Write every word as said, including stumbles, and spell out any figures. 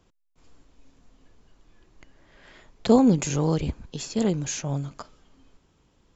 том и джорри и серый мышонок